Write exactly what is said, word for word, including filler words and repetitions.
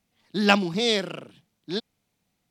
La mujer,